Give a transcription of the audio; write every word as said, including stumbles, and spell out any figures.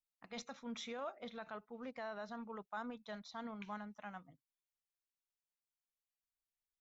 Aquesta funció és la que el públic ha de desenvolupar mitjançant un bon entrenament.